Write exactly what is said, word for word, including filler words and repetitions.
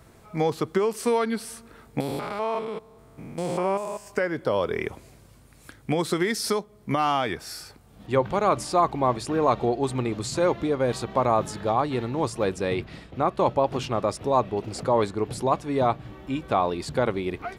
mūsu pilsoņus, mūsu teritoriju, mūsu visu mājas. Jau parādes sākumā vislielāko uzmanību sev pievērsa parādes gājiena noslēdzēji, NATO paplašinātās klātbūtnes kaujas grupas Latvijā, Itālijas karavīri.